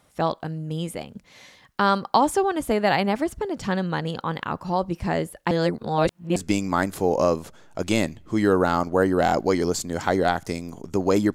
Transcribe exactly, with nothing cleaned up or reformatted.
felt amazing. Um, also want to say that I never spent a ton of money on alcohol because I really is being mindful of, again, who you're around, where you're at, what you're listening to, how you're acting, the way you're